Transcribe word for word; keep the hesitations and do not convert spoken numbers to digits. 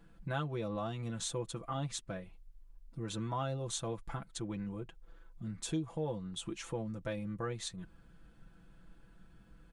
Now we are lying in a sort of ice bay. There is a mile or so of pack to windward, and two horns which form the bay embracing it.